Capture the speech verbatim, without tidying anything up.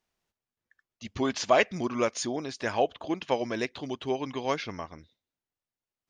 Die Pulsweitenmodulation ist der Hauptgrund, warum Elektromotoren Geräusche machen.